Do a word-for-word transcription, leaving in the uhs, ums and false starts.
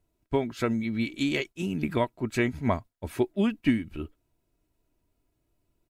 punkt, som vi jeg egentlig godt kunne tænke mig at få uddybet.